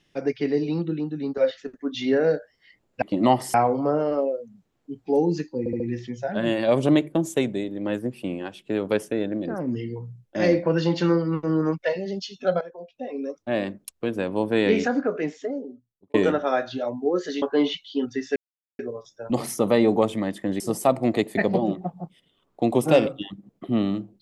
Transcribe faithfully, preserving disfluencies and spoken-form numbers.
que ele é lindo, lindo, lindo. Eu acho que você podia Nossa, dar uma, um close com ele, assim, sabe? é, eu já meio que cansei dele, mas enfim, acho que vai ser ele Ah, mesmo. amigo. É, É, e quando a gente não, não, não tem, a gente trabalha com o que tem, né? é, pois é, vou ver E aí, aí. sabe o que eu pensei? O Voltando a quê? falar de almoço, a gente uma canjiquinha, não sei se você gosta. Nossa, velho, eu gosto demais de canjica. Você sabe com o que que fica bom? Com costelinha. Ah, Hum.